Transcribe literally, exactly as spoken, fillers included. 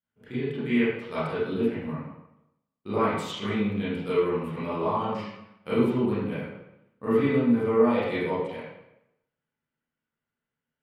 appeared to be a cluttered living room. Light streamed into the room from a large, oval window, revealing a variety of objects.